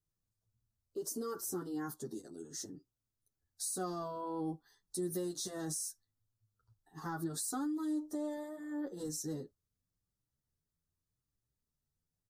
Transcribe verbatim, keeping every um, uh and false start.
it's not sunny after the illusion. So do they just have no sunlight there? Is it